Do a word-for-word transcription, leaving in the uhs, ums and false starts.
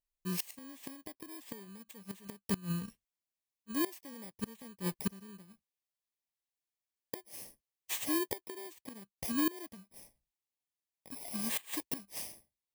一緒にサンタクロースを待つはずだったのに、モンスターなプレゼントをくれるんだ。え、サンタクロースから頼まれた。そっか、